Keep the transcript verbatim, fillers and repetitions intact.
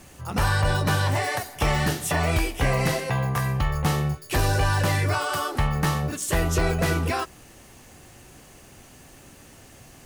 I'm out of my head, can't take it. Could I be wrong? But since you've been gone.